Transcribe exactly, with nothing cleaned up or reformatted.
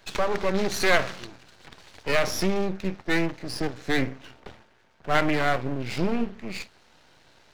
está no caminho certo. É assim que tem que ser feito. Caminharmos juntos